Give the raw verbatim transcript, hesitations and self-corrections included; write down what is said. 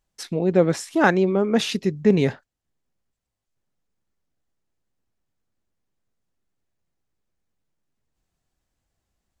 اسمه ايه ده، بس يعني ما مشيت الدنيا.